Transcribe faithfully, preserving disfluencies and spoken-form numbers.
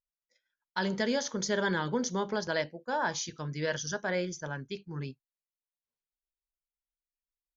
A l'interior es conserven alguns mobles de l'època, així com diversos aparells de l'antic molí.